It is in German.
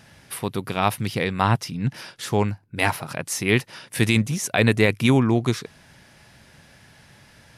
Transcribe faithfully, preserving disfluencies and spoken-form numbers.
Fotograf Michael Martin schon mehrfach erzählt, für den dies eine der geologisch